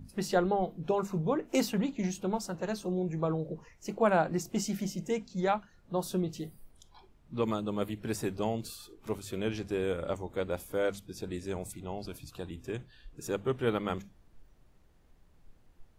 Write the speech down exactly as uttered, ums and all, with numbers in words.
spécialement dans le football, et celui qui justement s'intéresse au monde du ballon rond. C'est quoi la, les spécificités qu'il y a dans ce métier? Dans ma, dans ma vie précédente professionnelle, j'étais avocat d'affaires spécialisé en finance et fiscalité. Et c'est à peu près la même